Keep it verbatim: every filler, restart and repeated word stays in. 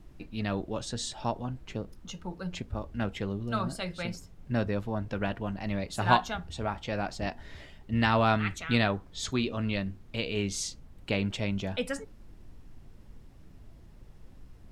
You know, what's this hot one? Chil- Chipotle. Chipotle. No, Cholula. No, Southwest. No, the other one, the red one. Anyway, it's a hot sriracha. That's it. Now, um, sriracha. You know, sweet onion. It is game changer. It doesn't.